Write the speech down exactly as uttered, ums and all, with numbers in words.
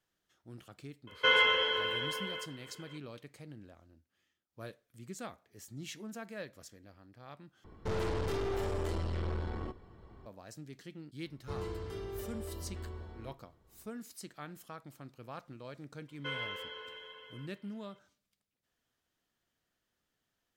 und Raketenbeschützer. Weil wir müssen ja zunächst mal die Leute kennenlernen. Weil, wie gesagt, es ist nicht unser Geld, was wir in der Hand haben. Verweisen, wir kriegen jeden Tag fünfzig locker, fünfzig Anfragen von privaten Leuten, könnt ihr mir helfen? Und nicht nur